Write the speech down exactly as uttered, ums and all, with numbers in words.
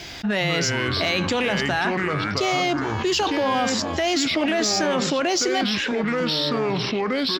ε, και όλα αυτά. Και πίσω από αυτές πολλές φορές είναι